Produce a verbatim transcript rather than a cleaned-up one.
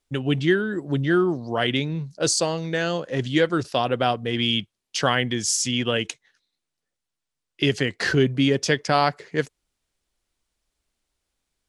Now, when you're when you're writing a song now, have you ever thought about maybe trying to see like if it could be a TikTok? If